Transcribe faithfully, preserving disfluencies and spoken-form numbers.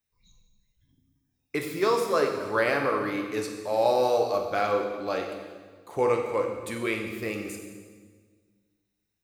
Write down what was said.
It feels like Grammarly is all about, like, quote, unquote, "doing things"